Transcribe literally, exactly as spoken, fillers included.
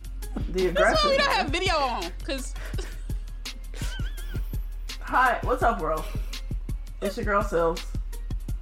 The aggressive. That's why we don't have video on, cause. Hi, what's up, world? It's your girl Sills.